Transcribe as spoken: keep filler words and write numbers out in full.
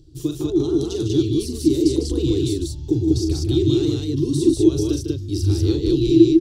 Falaram de amigos e fiéis companheiros, como Oscar Niemeyer, Lúcio Costa, Israel Pinheiro,